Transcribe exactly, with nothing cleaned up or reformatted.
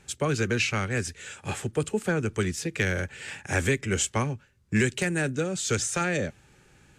sport, Isabelle Charest a dit, ah, faut pas trop faire de politique euh, avec le sport. Le Canada se sert